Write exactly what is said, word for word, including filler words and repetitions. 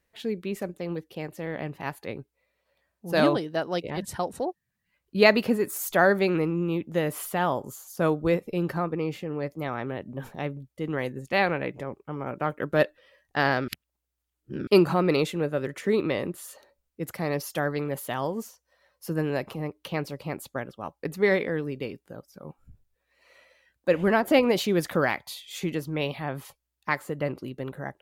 actually be something with cancer and fasting. So, really? That like yeah. it's helpful? Yeah, because it's starving the new, the cells. So with in combination with now I'm not I didn't write this down and I don't I'm not a doctor, but um in combination with other treatments, it's kind of starving the cells. So then the can- cancer can't spread as well. It's very early days though, so but we're not saying that she was correct. She just may have accidentally been correct.